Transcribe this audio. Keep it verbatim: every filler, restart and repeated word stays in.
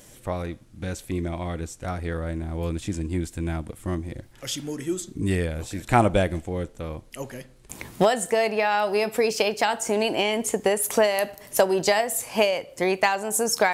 probably best female artist out here right now. Well, she's in Houston now, but from here. Oh, she moved to Houston? Yeah, okay. She's kind of back and forth, though. Okay. What's good, y'all? We appreciate y'all tuning in to this clip. So we just hit three thousand subscribers.